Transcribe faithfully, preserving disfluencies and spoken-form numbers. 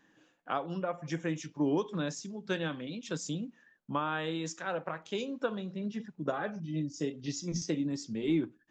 Um dá de frente para o outro, né, simultaneamente, assim, mas, cara, para quem também tem dificuldade de, de se inserir nesse meio,